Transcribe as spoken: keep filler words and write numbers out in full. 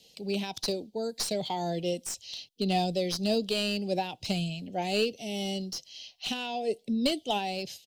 we have to work so hard. It's, you know, there's no gain without pain, right? And how midlife